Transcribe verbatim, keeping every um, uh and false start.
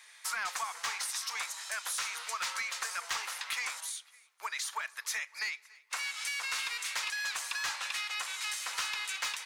Sound vibrates the streets. M Cs wanna beef, then I play for keeps. When they sweat the technique.